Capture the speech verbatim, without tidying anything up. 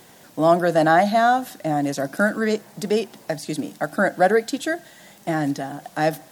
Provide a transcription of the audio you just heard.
longer than I have and is our current re- debate, excuse me, our current rhetoric teacher. And uh, I've